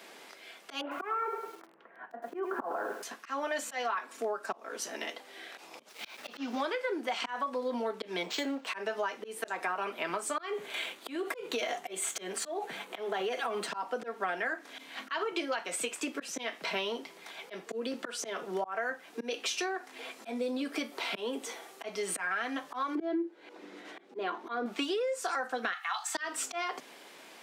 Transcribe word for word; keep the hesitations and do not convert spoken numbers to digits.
They had a few colors. I want to say like four colors in it. If you wanted them to have a little more dimension, kind of like these that I got on Amazon, you could get a stencil and lay it on top of the runner. I would do like a sixty percent paint and forty percent water mixture, and then you could paint a design on them. Now, on these are for my outside stat.